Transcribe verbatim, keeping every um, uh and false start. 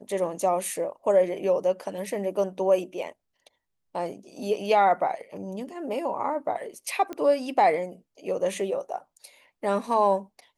这种教室，或者有的可能甚至更多一点。呃，一一二百人，应该没有二百，差不多一百人有的是有的。然后